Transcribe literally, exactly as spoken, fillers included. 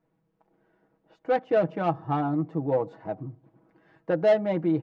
Stretch out your hand towards heaven, that there may be